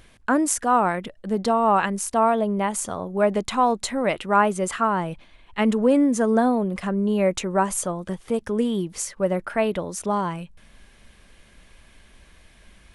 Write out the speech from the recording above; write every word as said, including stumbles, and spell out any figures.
Unscarred, the daw and starling nestle where the tall turret rises high, and winds alone come near to rustle the thick leaves where their cradles lie.